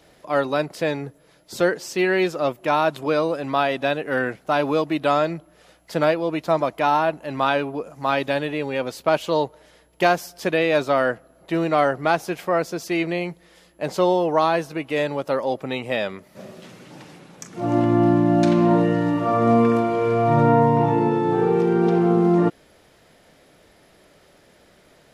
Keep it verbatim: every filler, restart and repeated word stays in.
Our Lenten series of God's will and my identity, or Thy Will Be Done. Tonight we'll be talking about God and my my identity, and we have a special guest today as our doing our message for us this evening. And so we'll rise to begin with our opening hymn.